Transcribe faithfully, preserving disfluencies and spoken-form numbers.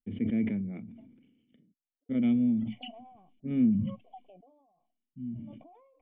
世界観が。だからもう、うん。うん。